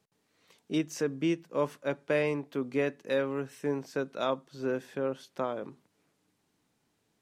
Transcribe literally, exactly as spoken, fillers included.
It's a bit of a pain to get everything set up the first time.